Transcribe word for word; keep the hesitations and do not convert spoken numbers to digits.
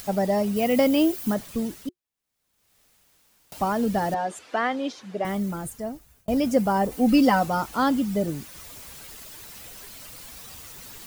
ಅವರ ಎರಡನೇ ಮತ್ತು ಪಾಲುದಾರ Spanish grand master Elizbar Ubilava ಆಗಿದ್ದರು.